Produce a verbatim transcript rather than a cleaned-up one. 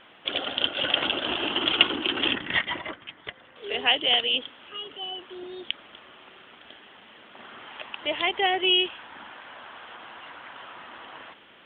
Say hi, Daddy. Hi, Daddy. Say hi, Daddy.